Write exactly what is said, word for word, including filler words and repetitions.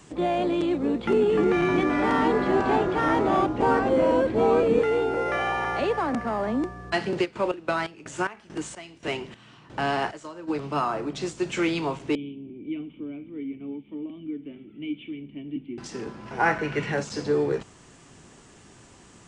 Daily routine. It's time to take time off for beauty. Avon calling. I think they're probably buying exactly the same thing uh, as other women buy, which is the dream of being young forever, you know, or for longer than nature intended you to. I think it has to do with